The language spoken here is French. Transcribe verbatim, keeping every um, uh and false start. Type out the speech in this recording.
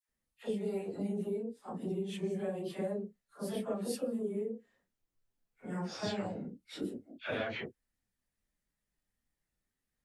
je vais l'aider, enfin aider, je vais jouer avec elle, comme ça je peux un peu surveiller. Mais après... Euh...